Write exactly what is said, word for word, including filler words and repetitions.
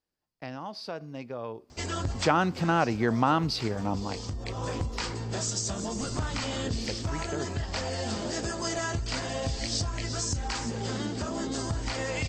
And all of a sudden they go, John Cannata, your mom's here. And I'm like, wait, wait. It's like three thirty.